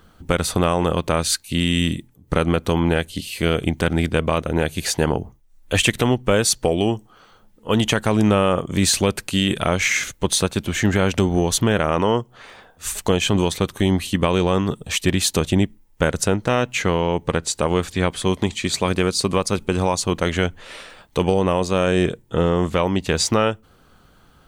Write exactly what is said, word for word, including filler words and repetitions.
personálne otázky predmetom nejakých interných debát a nejakých snemov. Ešte k tomu pé es Spolu, oni čakali na výsledky až v podstate tuším, že až do ôsmej ráno. V konečnom dôsledku im chýbali len štyri stotiny percenta, čo predstavuje v tých absolútnych číslach deväťstodvadsaťpäť hlasov, takže to bolo naozaj veľmi tesné.